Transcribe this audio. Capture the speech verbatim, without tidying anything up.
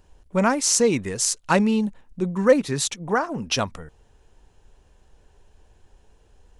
When I say this, I mean the greatest ground jumper.